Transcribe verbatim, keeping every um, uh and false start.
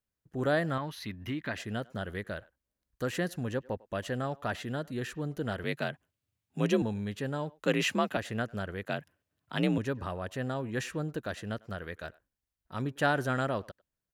पुराय नांव सिध्दी काशिनाथ नार्वेकार, तशेंच म्हज्या पप्पाचें नांव काशिनाथ यशवंत नार्वेकार, म्हजे मम्मीचें नांव करिश्मा काशिनाथ नार्वेकार आनी म्हज्या भावाचें नांव यशवंत काशिनाथ नार्वेकार. आमी चार जाणां रावतात.